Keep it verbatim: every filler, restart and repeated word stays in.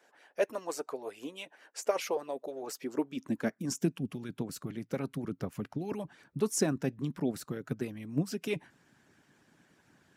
етномузикологині, старшого наукового співробітника Інституту литовської літератури та фольклору, доцента Дніпровської академії музики,